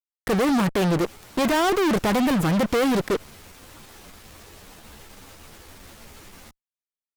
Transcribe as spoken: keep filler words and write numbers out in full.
மாட்டேங்குது. ஏதாவது ஒரு தடங்கள் வந்துட்டே இருக்கு.